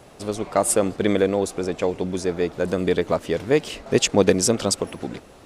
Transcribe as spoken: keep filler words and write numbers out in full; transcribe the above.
Ați văzut, casăm primele nouăsprezece autobuze vechi, le dăm direct la fier vechi, deci modernizăm transportul public.